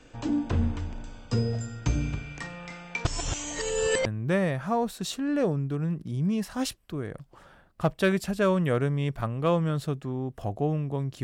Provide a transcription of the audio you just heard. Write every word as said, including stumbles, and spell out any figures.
근데 하우스 실내 온도는 이미 사십 도예요. 갑자기 찾아온 여름이 반가우면서도 버거운 건